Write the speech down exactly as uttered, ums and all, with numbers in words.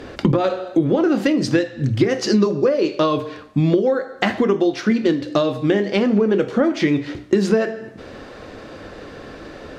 But one of the things that gets in the way of more equitable treatment of men and women approaching is that